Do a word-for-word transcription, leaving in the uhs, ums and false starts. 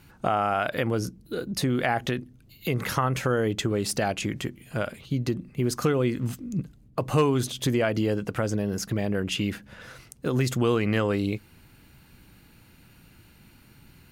uh, and was uh, to act in contrary to a statute. Uh, he did. He was clearly v- opposed to the idea that the president is commander-in-chief, at least willy-nilly.